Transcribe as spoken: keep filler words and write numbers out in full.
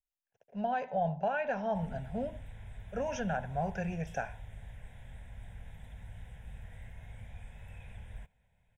Mei oan beide hannen in hûn rûn se nei de motorrider ta.